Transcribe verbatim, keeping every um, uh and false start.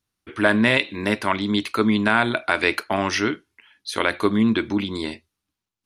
Planay naît en limite communale avec Angeux, sur la commune de Bouligné.